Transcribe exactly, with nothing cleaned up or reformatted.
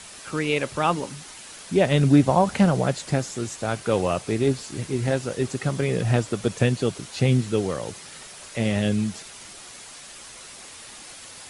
create a problem. Yeah, and we've all kind of watched Tesla's stock go up. It is, it has, a, it's a company that has the potential to change the world, and